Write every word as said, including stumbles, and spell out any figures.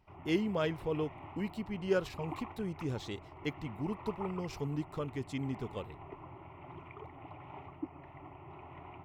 এই মাইলফলক উইকিপিডিয়ার সংক্ষিপ্ত ইতিহাসে একটি গুরুত্বপূর্ণ সন্ধিক্ষণকে চিহ্নিত করে।